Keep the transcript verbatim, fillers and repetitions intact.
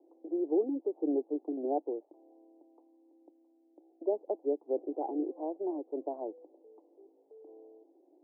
Die Wohnung befindet sich in Meerbusch. Das Objekt wird über eine Etagenheizung beheizt.